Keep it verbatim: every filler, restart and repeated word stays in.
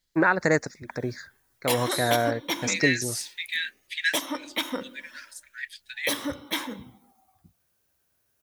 من اعلى ثلاثة في التاريخ ك ك في كسكيلز ناس مثلا. في كده في ناس بالنسبه لهم ده بيبقى احسن لعيب في التاريخ.